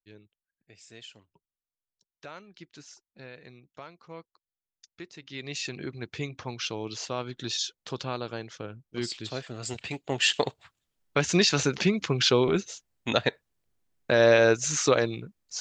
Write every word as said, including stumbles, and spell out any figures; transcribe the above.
Ich sehe schon. Dann gibt es äh, in Bangkok, bitte geh nicht in irgendeine Ping-Pong-Show. Das war wirklich totaler Reinfall. Was zum Wirklich. Teufel, was ist eine Ping-Pong-Show? Weißt du nicht, was eine Ping-Pong-Show ist? Nein. Äh, das ist so ein